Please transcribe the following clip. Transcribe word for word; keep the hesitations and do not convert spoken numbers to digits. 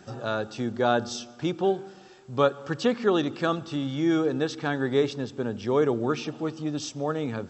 uh, to God's people, but particularly to come to you in this congregation. It's been a joy to worship with you this morning. Have